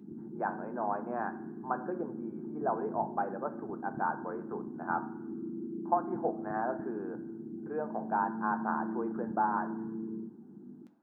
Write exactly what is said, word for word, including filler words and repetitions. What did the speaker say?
อย่างน้อยๆเนี่ยมันก็ยังดีที่เราได้ออกไปแล้วก็สูดอากาศบริสุทธิ์นะครับข้อที่หกนะก็คือเรื่องของการอาสาช่วยเพื่อนบ้าน